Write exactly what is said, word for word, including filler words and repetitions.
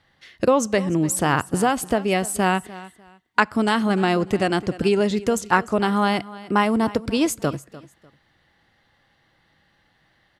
Rozbehnú sa, zastavia sa, ako náhle majú teda na to príležitosť, ako náhle majú na to priestor.